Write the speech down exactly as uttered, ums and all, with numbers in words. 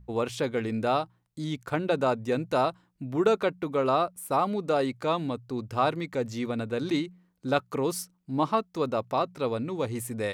ವರ್ಷಗಳಿಂದ, ಈ ಖಂಡದಾದ್ಯಂತ ಬುಡಕಟ್ಟುಗಳ ಸಾಮುದಾಯಿಕ ಮತ್ತು ಧಾರ್ಮಿಕ ಜೀವನದಲ್ಲಿ ಲಕ್ರೊಸ್ಸ್ ಮಹತ್ವದ ಪಾತ್ರವನ್ನು ವಹಿಸಿದೆ.